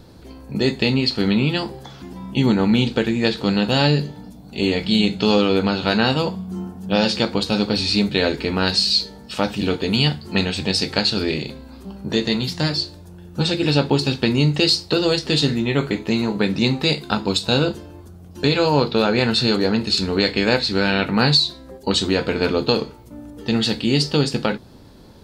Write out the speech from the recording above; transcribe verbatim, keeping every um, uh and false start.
de tenis femenino. Y bueno, mil perdidas con Nadal. Eh, aquí todo lo demás ganado. La verdad es que he apostado casi siempre al que más fácil lo tenía, menos en ese caso de, de tenistas. Pues aquí las apuestas pendientes. Todo esto es el dinero que tengo pendiente apostado, pero todavía no sé obviamente si me voy a quedar, si voy a ganar más o si voy a perderlo todo. Tenemos aquí esto, este partido.